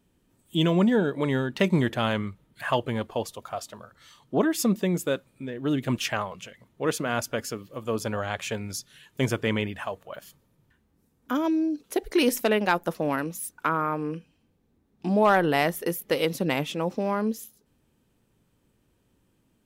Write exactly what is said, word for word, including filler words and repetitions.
You know, when you're when you're taking your time helping a postal customer, what are some things that they really become challenging? What are some aspects of, of those interactions, things that they may need help with? Um, typically, it's filling out the forms. Um, more or less, it's the international forms.